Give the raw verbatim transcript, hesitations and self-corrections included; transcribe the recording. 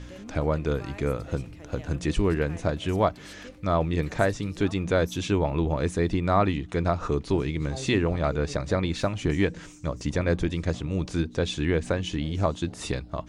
台湾的一个很很很杰出的人才之外，那我们也很开心，最近在知识网络 S A T Knowledge 跟他合作一门谢荣雅的想象力商学院，即将在最近开始募资，在十月三十一号之前